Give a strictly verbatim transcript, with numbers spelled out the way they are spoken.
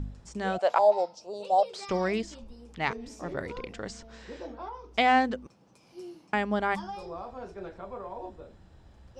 know that I will dream up stories. Naps are very dangerous. And when I... The lava is going to cover all of them.